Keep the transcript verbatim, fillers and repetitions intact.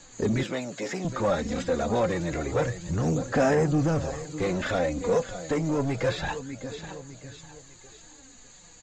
En mis veinticinco años de labor en el olivar, nunca he dudado que en Jaén Coz tengo mi casa.